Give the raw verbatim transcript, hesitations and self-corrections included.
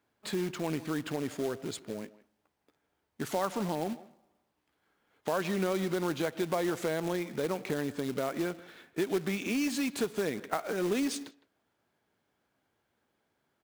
two, twenty-three, twenty-four at this point. You're far from home. As far as you know, you've been rejected by your family. They don't care anything about you. It would be easy to think, at least